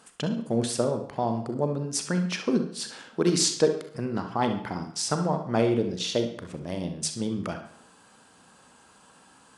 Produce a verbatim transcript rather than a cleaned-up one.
Often also upon the woman's French hoods would he stick in the hind part, somewhat made in the shape of a man's member.